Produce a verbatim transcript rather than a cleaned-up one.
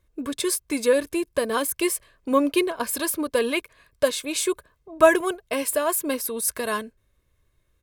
بہٕ چھس تجٲرتی تنازٕ کس ممکنہٕ اثرس متعلق تشویشک بڑوُن احساس محسوس کران۔